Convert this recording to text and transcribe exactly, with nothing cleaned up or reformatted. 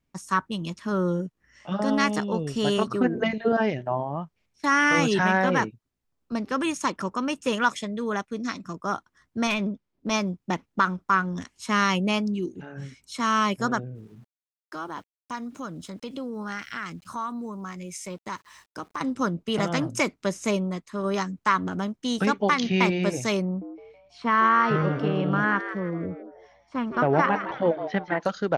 ซับอย่างเงี้ยเธอเก็น่าจะโอออเคอยู่มันก็ขึ้นเรื่อยๆอะเนาะใช่เออใช่มันก็แบบมันก็บริษัทเขาก็ไม่เจ๊งหรอกฉันดูแล้วพื้นฐานเขาก็แม่นแม่นแบบปังปังอ่ะใช่แน่นอยู่ใช่ใช่เอก็แบบอก็แบบปันผลฉันไปดูมาอ่านข้อมูลมาในเซ็ตอ่ะก็ปันผลปีละตั้งเจ็ดเปอร์เซ็นต์นะเธออย่างต่ำอ่ะบางปีก็ปันเอ้ยโอเคแปดเปอร์เซ็นต์ใช่เออโอเคเออเออมากเธอฉันก็แต่ว่ากะ มั่นคงใช่ไหมก็คือแบ